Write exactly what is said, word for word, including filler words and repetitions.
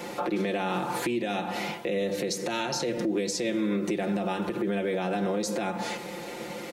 primera fira eh, Festàs eh, poguéssim tirar endavant per primera vegada no, esta